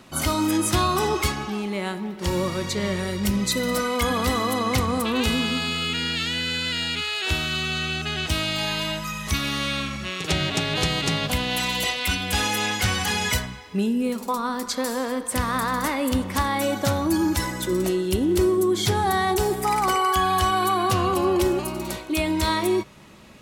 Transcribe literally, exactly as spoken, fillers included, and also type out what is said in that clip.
匆匆你俩多珍重，蜜月花车在开动，祝你一路顺风。